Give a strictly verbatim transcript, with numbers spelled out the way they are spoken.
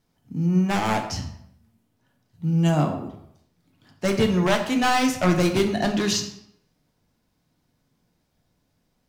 not know. They didn't recognize or they didn't understand